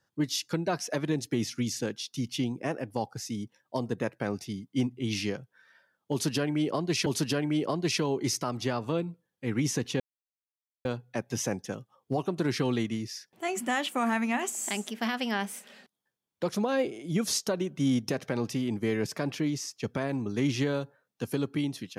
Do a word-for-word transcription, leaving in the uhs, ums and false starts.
which conducts evidence-based research, teaching, and advocacy on the death penalty in Asia. Also joining me on the show, also joining me on the show is Tamjia Vern, a researcher at the Centre. Welcome to the show, ladies. Thanks, Dash, for having us. Thank you for having us. Doctor Mai, you've studied the death penalty in various countries, Japan, Malaysia, the Philippines, which